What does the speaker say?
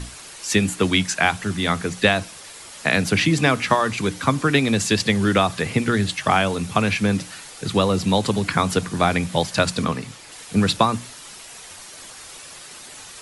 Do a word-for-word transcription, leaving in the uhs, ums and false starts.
since the weeks after Bianca's death. And so she's now charged with comforting and assisting Rudolph to hinder his trial and punishment, as well as multiple counts of providing false testimony. In response,